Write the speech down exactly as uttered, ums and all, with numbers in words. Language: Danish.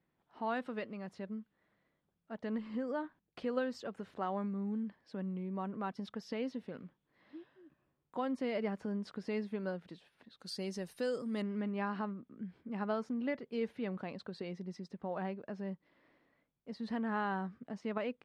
høje forventninger til den. Og den hedder Killers of the Flower Moon, som er en ny Martin Scorsese-film. Mm. Grunden til, at jeg har taget en Scorsese-film med, fordi Scorsese er fed, men, men jeg, har, jeg har været sådan lidt iffy omkring Scorsese de sidste par år. Jeg har ikke, altså, jeg synes, han har... Altså, jeg var ikke